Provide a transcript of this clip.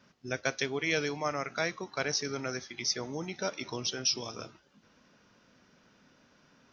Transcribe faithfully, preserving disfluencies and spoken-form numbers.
La categoría de humano arcaico carece de una definición única y consensuada.